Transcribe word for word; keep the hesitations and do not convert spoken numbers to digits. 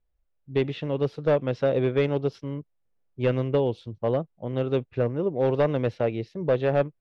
bebişin odası da mesela ebeveyn odasının yanında olsun falan. Onları da bir planlayalım. Oradan da mesela geçsin. Baca hem